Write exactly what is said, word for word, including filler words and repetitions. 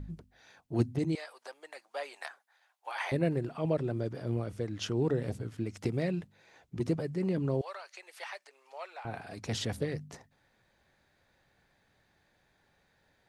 والدنيا قدام منك باينه. واحيانا القمر لما بيبقى في الشهور في, في الاكتمال بتبقى الدنيا منوره كأن في حد مولع كشافات.